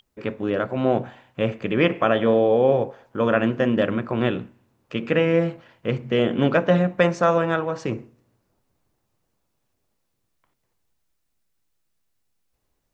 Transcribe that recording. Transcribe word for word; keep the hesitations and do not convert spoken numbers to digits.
que pudiera como escribir para yo lograr entenderme con él. ¿Qué crees? Este, ¿nunca te has pensado en algo así?